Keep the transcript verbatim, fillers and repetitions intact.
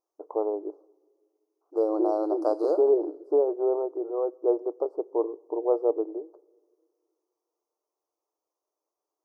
con ellos. ¿De una, de una te ayudo? Si quiere, ayúdame, yo le, voy, ya le pasé por, por WhatsApp el link.